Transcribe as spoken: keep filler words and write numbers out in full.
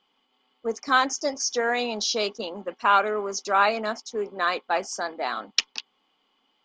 With constant stirring and shaking, the powder was dry enough to ignite by sundown.